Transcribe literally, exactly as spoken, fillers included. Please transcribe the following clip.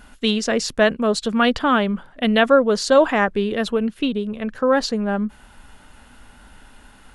These I spent most of my time, and never was so happy as when feeding and caressing them.